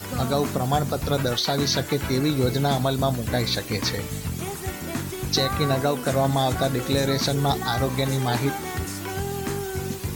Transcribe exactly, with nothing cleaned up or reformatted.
અગાઉ પ્રમાણપત્ર દર્શાવી શકે તેવી યોજના અમલમાં મુકાઈ શકે છે. ચેક ઇન અગાઉ કરવામાં આવતા ડિક્લેરેશનમાં આરોગ્યની માહિતી